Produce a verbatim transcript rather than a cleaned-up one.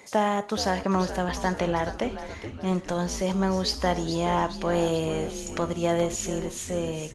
Está- Tú sabes que me gusta bastante el arte, entonces me gustaría, pues, podría decirse